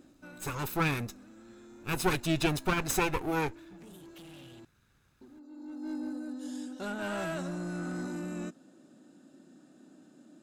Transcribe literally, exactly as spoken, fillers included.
Tell a friend. That's right, D-Gen's proud to say that we're...